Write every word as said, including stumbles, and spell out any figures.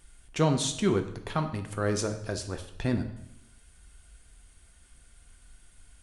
John Stewart accompanied Fraser as lieutenant.